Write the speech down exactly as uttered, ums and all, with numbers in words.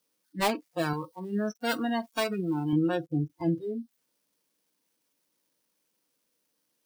Night fell, and an assortment of fighting men and merchants entered